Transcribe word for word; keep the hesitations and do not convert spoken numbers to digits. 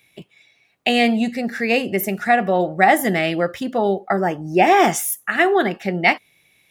And you can create this incredible resume where people are like, yes, I want to connect